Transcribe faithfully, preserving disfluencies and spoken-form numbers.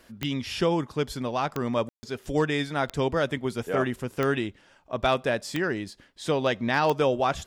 being showed clips in the locker room of, was it four days in October? I think it was the thirty yeah. for thirty about that series. So like now they'll watch